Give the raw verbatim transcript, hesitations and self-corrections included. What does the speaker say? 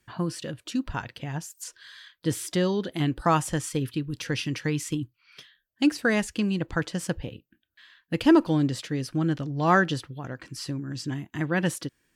host of two podcasts, Distilled and Process Safety with Trish and Tracy. Thanks for asking me to participate. The chemical industry is one of the largest water consumers, and I, I read a statistic